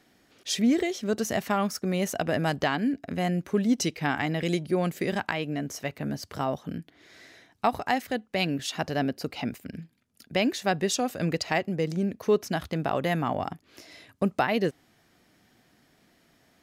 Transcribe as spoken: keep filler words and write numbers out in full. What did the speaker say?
Schwierig wird es erfahrungsgemäß aber immer dann, wenn Politiker eine Religion für ihre eigenen Zwecke missbrauchen. Auch Alfred Bengsch hatte damit zu kämpfen. Bengsch war Bischof im geteilten Berlin kurz nach dem Bau der Mauer. Und beide